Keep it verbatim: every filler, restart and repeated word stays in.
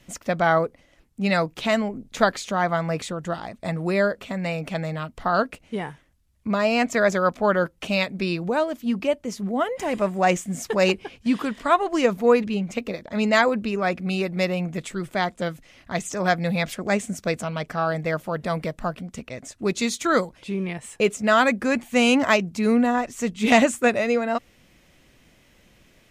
asked about, you know, can trucks drive on Lakeshore Drive and where can they and can they not park? Yeah. My answer as a reporter can't be, well, if you get this one type of license plate, you could probably avoid being ticketed. I mean, that would be like me admitting the true fact of I still have New Hampshire license plates on my car and therefore don't get parking tickets, which is true. Genius. It's not a good thing. I do not suggest that anyone else